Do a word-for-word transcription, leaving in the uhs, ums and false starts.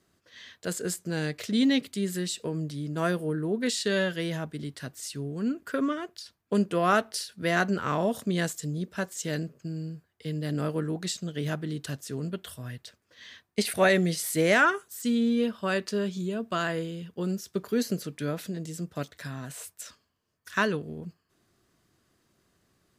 Das ist eine Klinik, die sich um die neurologische Rehabilitation kümmert. Und dort werden auch Myasthenie-Patienten in der neurologischen Rehabilitation betreut. Ich freue mich sehr, Sie heute hier bei uns begrüßen zu dürfen in diesem Podcast. Hallo.